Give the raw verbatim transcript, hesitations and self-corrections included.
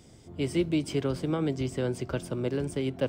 इसी बीच हिरोशिमा में जी सेवन शिखर सम्मेलन से इतर